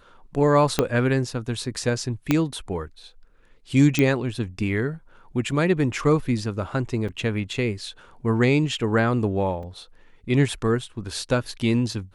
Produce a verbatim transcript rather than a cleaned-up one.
bore also evidence of their success in field sports. Huge antlers of deer, which might have been trophies of the hunting of Chevy Chase, were ranged around the walls, interspersed with the stuffed skins of